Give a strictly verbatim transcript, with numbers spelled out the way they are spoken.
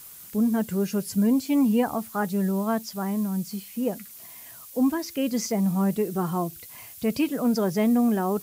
Bund Naturschutz München hier auf Radio Lora zweiundneunzig Komma vier. Um was geht es denn heute überhaupt? Der Titel unserer Sendung lautet